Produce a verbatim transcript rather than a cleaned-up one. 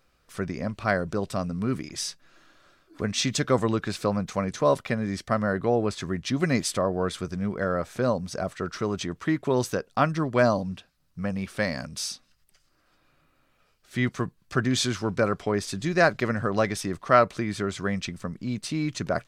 for the empire built on the movies. When she took over Lucasfilm in twenty twelve, Kennedy's primary goal was to rejuvenate Star Wars with a new era of films after a trilogy of prequels that underwhelmed many fans. Few pro- producers were better poised to do that, given her legacy of crowd pleasers ranging from E T to Back